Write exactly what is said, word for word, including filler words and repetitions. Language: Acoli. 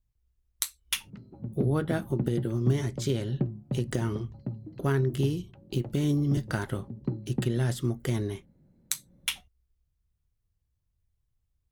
Woda obedo me acel i gang kwangi i piny me kato i kilac mukene.